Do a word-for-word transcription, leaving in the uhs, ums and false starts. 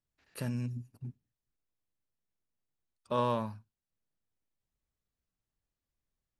كان اه